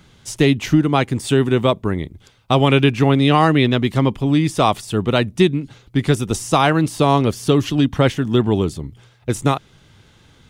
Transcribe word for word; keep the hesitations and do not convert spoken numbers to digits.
Stayed true to my conservative upbringing. I wanted to join the Army and then become a police officer, but I didn't because of the siren song of socially pressured liberalism. It's not